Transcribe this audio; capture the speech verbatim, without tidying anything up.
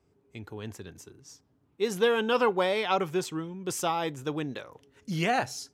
in coincidences. Is there another way out of this room besides the window? Yes.